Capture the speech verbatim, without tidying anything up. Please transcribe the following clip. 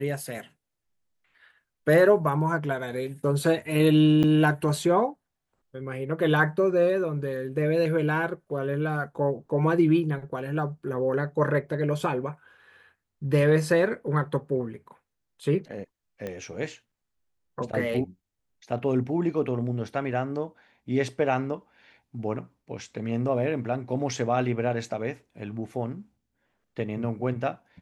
podría ser. Pero vamos a aclarar. Entonces, el- la actuación, me imagino que el acto de donde él debe desvelar cuál es la, co- cómo adivinan cuál es la, la bola correcta que lo salva, debe ser un acto público. ¿Sí? Eh, eso es. Está Ok. el pu- está todo el público, todo el mundo está mirando y esperando, bueno, pues temiendo a ver, en plan, cómo se va a librar esta vez el bufón, teniendo en cuenta